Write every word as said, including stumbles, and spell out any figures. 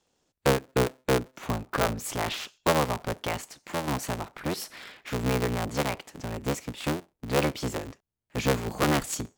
point com slash au revoir podcast pour en savoir plus. Je vous mets le lien direct dans la description de l'épisode. Je vous remercie